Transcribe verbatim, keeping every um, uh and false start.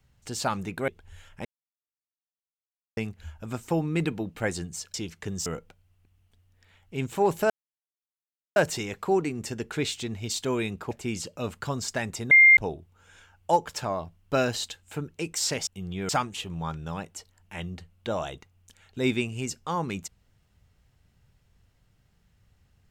to some degree, and of a formidable presence of Europe. In four thirty, according to the Christian historian Cortes of Constantinople, Oktar burst from excess in Europe consumption one night and died, leaving his army